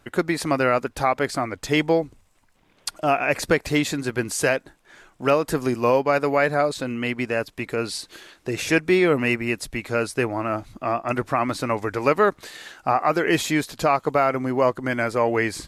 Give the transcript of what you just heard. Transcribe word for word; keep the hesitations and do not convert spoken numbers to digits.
There could be some other other topics on the table. Uh, expectations have been set relatively low by the White House, and maybe that's because they should be, or maybe it's because they want to uh, underpromise and overdeliver. Uh, other issues to talk about, and we welcome in, as always,